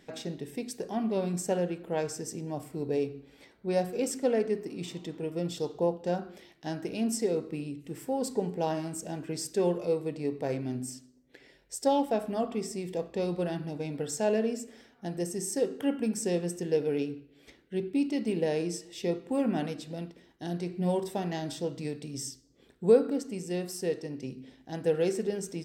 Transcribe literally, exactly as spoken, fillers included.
action to fix the ongoing salary crisis in Mafube. We have escalated the issue to Provincial COGTA and the N C O P to force compliance and restore overdue payments. Staff have not received October and November salaries, and this is crippling service delivery. Repeated delays show poor management and ignored financial duties. Workers deserve certainty, and the residents deserve